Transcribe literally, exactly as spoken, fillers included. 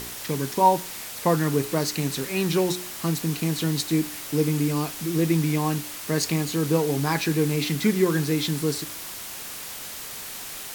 October twelfth. Partnered with Breast Cancer Angels, Huntsman Cancer Institute, Living Beyond, Living Beyond Breast Cancer. Bill will match your donation to the organizations listed